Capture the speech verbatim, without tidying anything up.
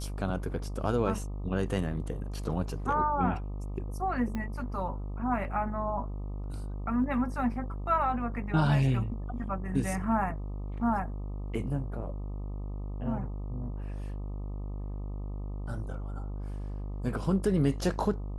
聞くかなとか、ちょっとアドバイスもらいたいなみたいな、ちょっと思っちゃって。あそうですね、ちょっと、はい、あの、あのね、もちろん ひゃくパーセント あるわけではないですけど、例えば全然、はい。はい。え、なんか、はい、なんだろうな。なんか本当にめっちゃこ